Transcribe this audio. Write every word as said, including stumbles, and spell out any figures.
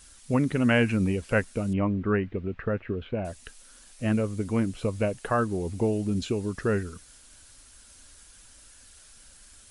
One can imagine the effect on young Drake of the treacherous act, and of the glimpse of that cargo of gold and silver treasure.